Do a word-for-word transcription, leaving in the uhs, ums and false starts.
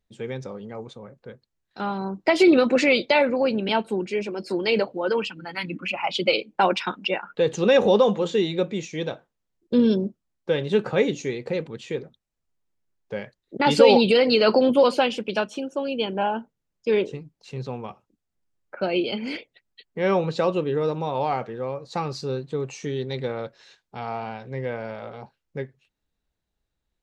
随便走应该无所谓。对，嗯、呃，但是你们不是，但是如果你们要组织什么组内的活动什么的，那你不是还是得到场这样？对，组内活动不是一个必须的。嗯，对，你是可以去，也可以不去的。对，那所以你觉得你的工作算是比较轻松一点的？就是轻轻松吧？可以。因为我们小组，比如说他们偶尔，比如说上次就去那个啊、呃、那个那